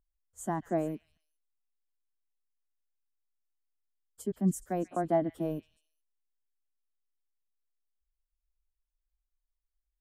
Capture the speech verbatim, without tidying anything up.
Sacrate. To consecrate or dedicate.